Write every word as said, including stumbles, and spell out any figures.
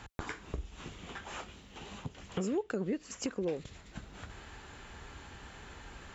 звук как бьется стекло.